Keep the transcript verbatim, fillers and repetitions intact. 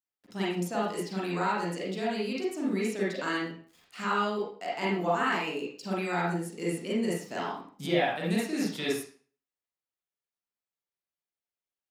playing himself is Tony Robbins. And Jonah, you did some research on how and why Tony Robbins is in this film. Yeah, and this is just